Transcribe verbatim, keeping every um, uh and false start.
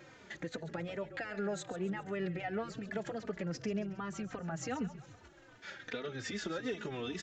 Nuestro compañero Carlos Colina vuelve a los micrófonos porque nos tiene más información. Claro que sí, Soraya, y como lo dice